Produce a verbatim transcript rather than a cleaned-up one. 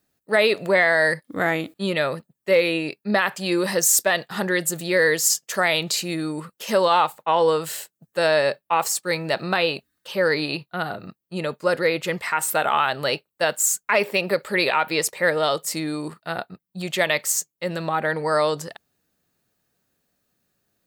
right? Where, right. you know, they Matthew has spent hundreds of years trying to kill off all of the offspring that might carry, um, you know, blood rage and pass that on. Like, that's, I think, a pretty obvious parallel to um, eugenics in the modern world.